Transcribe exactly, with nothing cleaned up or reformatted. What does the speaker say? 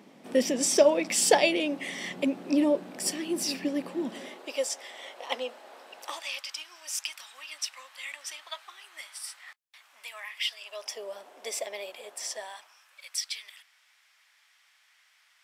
This is so exciting. And, you know, science is really cool because, I mean, all they had to do was get the Huygens probe there and it was able to find this. They were actually able to uh, disseminate its, uh, its genetic